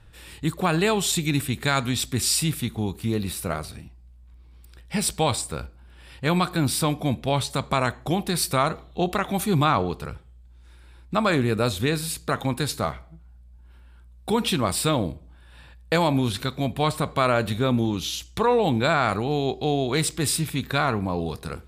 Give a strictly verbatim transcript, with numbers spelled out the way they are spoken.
E qual é o significado específico que eles trazem? Resposta: é uma canção composta para contestar ou para confirmar a outra. Na maioria das vezes, para contestar. Continuação é uma música composta para, digamos, prolongar ou, ou especificar uma outra.